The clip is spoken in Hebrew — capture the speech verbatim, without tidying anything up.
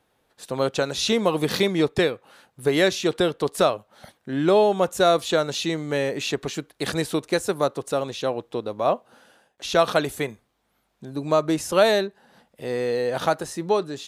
זאת אומרת שאנשים מרוויחים יותר, ויש יותר תוצר. לא מצב שאנשים שפשוט הכניסו את כסף והתוצר נשאר אותו דבר. שער חליפין. לדוגמה בישראל, אחת הסיבות זה